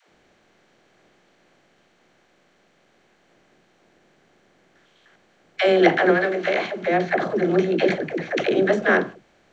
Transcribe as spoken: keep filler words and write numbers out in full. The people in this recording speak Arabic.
آآ لأ، أنا وأنا متضايقة أحب عارفة آخُد الmood للآخر كده، فتلاقيني باسمع